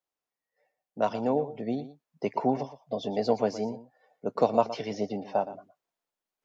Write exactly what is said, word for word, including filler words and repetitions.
Marino, lui, découvre, dans une maison voisine, le corps martyrisé d'une femme.